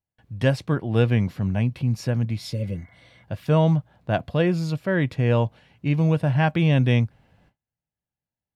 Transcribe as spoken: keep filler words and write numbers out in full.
Desperate Living from nineteen seventy-seven, a film that plays as a fairy tale, even with a happy ending.